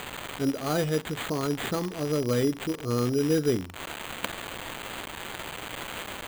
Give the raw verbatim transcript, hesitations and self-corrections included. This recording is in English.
and I had to find some other way to earn a living.